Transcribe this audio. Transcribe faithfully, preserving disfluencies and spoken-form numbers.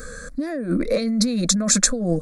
No, indeed, not at all.